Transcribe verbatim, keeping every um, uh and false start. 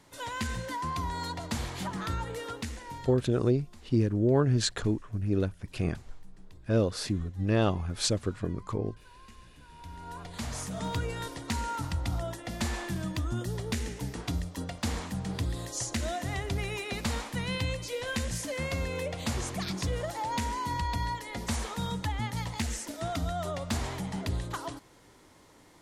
Fortunately, he had worn his coat when he left the camp, else he would now have suffered from the cold.